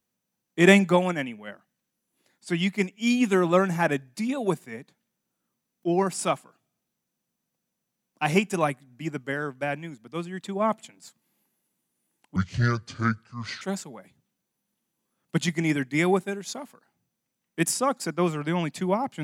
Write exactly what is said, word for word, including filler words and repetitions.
It ain't going anywhere. So you can either learn how to deal with it or suffer. I hate to like be the bearer of bad news, but those are your two options. We can't take your stress away. But you can either deal with it or suffer. It sucks that those are the only two options.